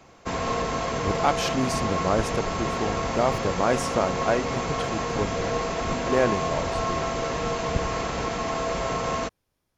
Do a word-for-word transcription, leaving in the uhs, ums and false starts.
Mit Abschließen der Meisterprüfung darf der Meister einen eigenen Betrieb gründen und Lehrlinge ausbilden.